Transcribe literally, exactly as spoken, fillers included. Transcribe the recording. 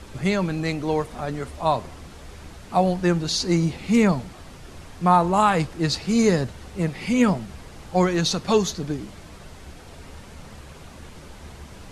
Him and then glorifying your Father. I want them to see Him. My life is hid in Him, or it is supposed to be.